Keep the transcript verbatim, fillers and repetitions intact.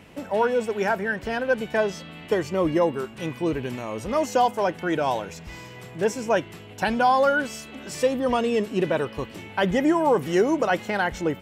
Oreos that we have here in Canada because there's no yogurt included in those. And those sell for like three dollars. This is like ten dollars. Save your money and eat a better cookie. I give you a review, but I can't actually